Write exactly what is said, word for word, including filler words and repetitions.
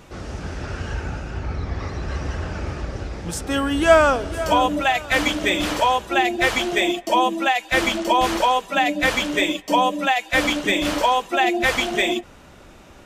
Mysterious. All black everything, all black everything, all black every, all, all black everything, all black everything, all black everything.